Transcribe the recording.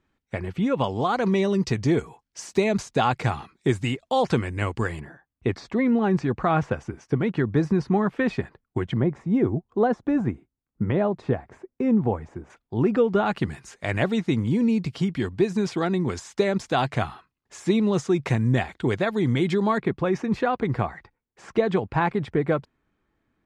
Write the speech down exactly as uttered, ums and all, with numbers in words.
And if you have a lot of mailing to do, Stamps dot com is the ultimate no-brainer. It streamlines your processes to make your business more efficient, which makes you less busy. Mail checks, invoices, legal documents, and everything you need to keep your business running with Stamps dot com. Seamlessly connect with every major marketplace and shopping cart. Schedule package pickups.